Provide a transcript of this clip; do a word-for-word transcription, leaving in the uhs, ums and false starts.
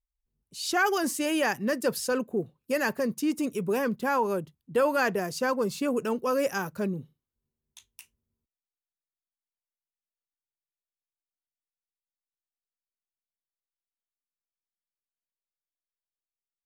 Shagon siyayya na Jabsalko yana kan titin Ibrahim Taye Road, daura da shagon Shehu Ɗanƙwarai a Kano.